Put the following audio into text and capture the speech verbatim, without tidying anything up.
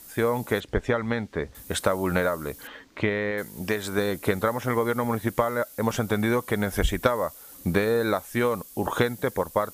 que especialmente está vulnerable, que desde que entramos en el gobierno municipal hemos entendido que necesitaba de la acción urgente por parte